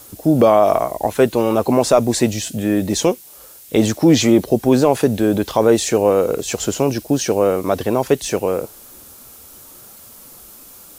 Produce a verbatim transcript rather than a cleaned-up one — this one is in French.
Du coup, bah, en fait, on a commencé à bosser du, de, des sons. Et du coup, je lui ai proposé en fait de, de travailler sur euh, sur ce son, du coup, sur euh, Madrena, en fait, sur euh,